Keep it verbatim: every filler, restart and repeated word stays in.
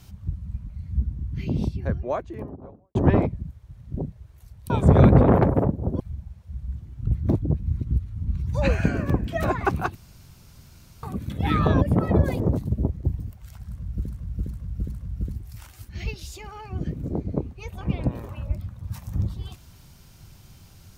Hey, watch him. Don't watch me. He's got you. Oh, God. Oh, God. I was going to like... Hey, sure. He's looking at me weird. He...